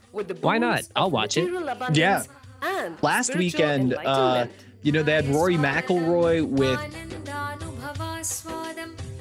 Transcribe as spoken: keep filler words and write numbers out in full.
with the Why not? I'll watch it. Yeah. Last weekend, uh, you know, they had Rory McIlroy with